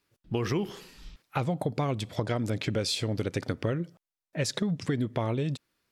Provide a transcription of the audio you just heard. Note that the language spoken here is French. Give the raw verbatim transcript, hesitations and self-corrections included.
Bonjour. Avant qu'on parle du programme d'incubation de la Technopole, est-ce que vous pouvez nous parler